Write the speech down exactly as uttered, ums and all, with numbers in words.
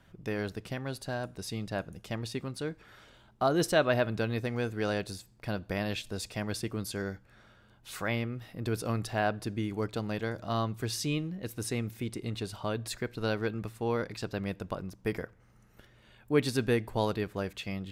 There's the cameras tab, the scene tab, and the camera sequencer. Uh, this tab I haven't done anything with, really. I just kind of banished this camera sequencer frame into its own tab to be worked on later. Um, for scene, it's the same feet to inches H U D script that I've written before, except I made the buttons bigger, which is a big quality of life change.